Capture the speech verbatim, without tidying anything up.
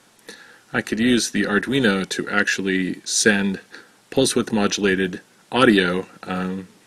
I could use the Arduino to actually send pulse width modulated audio um,